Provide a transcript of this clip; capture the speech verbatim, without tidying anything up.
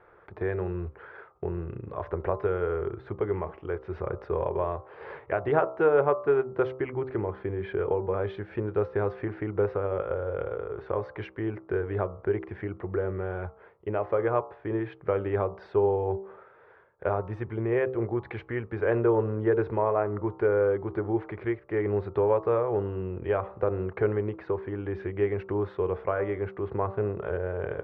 Kapitän und, und auf der Platte super gemacht letzte Zeit. So. Aber ja, die hat, äh, hat äh, das Spiel gut gemacht, finde ich. Äh, Olba. Ich finde, dass die hat viel, viel besser äh, so ausgespielt. Äh, wir haben richtig viele Probleme in Abwehr gehabt, finde ich, weil die hat so ja, diszipliniert und gut gespielt bis Ende und jedes Mal einen guten gute Wurf gekriegt gegen unsere Torwarte. Und ja, dann können wir nicht so viel diese Gegenstoß oder freie Gegenstoß machen. Äh,